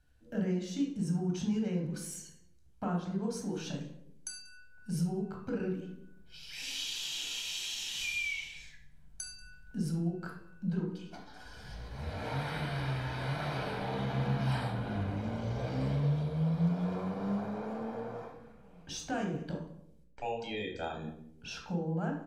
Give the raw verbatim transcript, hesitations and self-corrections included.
Reši zvučni rebus. Pažljivo slušaj. Zvuk prvi. Zvuk drugi. Šta je to? Podjedanje. Škola?